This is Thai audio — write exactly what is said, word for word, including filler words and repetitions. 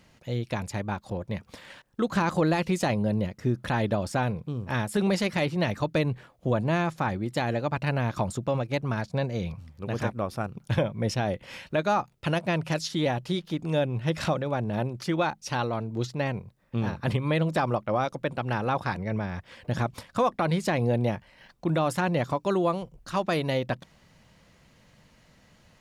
ไอ้การใช้บาร์โค้ดเนี่ยลูกค้าคนแรกที่จ่ายเงินเนี่ยคือไคลดอลสันอ่าซึ่งไม่ใช่ใครที่ไหนเขาเป็นหัวหน้าฝ่ายวิจัยแล้วก็พัฒนาของซูเปอร์มาร์เก็ตมาร์ชนั่นเองนะครับดอลสันไม่ใช่แล้วก็พนักงานแคชเชียร์ที่คิดเงินให้เขาในวันนั้นชื่อว่าชาลอนบูชแนนอ่าอันนี้ไม่ต้องจำหรอกแต่ว่าก็เป็นตำนานเล่าขานกันมานะครับเขาบอกตอนที่จ่ายเงินเนี่ยคุณดอลสันเนี่ยเขาก็ล้วงเข้าไปในตะ